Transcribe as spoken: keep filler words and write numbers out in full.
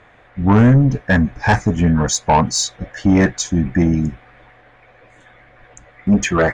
Wound and pathogen response appear to be interacting.